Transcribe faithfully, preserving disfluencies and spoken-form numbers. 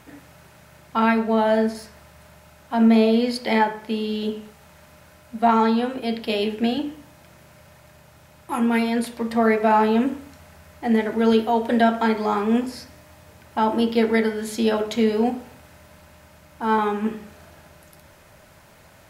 I was amazed at the volume it gave me on my inspiratory volume, and that it really opened up my lungs, helped me get rid of the C O two. Um,